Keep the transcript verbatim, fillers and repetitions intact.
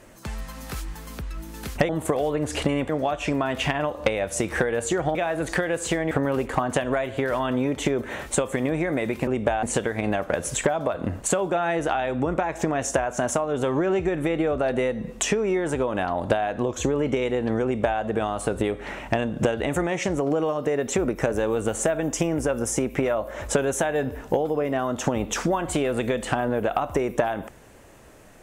Hey, home for all things Canadian. If you're watching my channel, A F C Curtis, your home. Hey guys, it's Curtis here, and Premier League content right here on YouTube. So if you're new here, maybe consider hitting that red subscribe button. So guys, I went back through my stats and I saw there's a really good video that I did two years ago now that looks really dated and really bad, to be honest with you. And the information's a little outdated too, because it was the seven teams of the C P L. So I decided all the way now in twenty twenty, it was a good time there to update that.